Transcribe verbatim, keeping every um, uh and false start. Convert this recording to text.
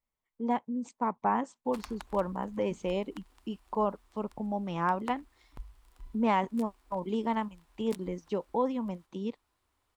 La, mis papás, por sus formas de ser y, y cor- por cómo me hablan, me, ha- me obligan a mentirles. Yo odio mentir,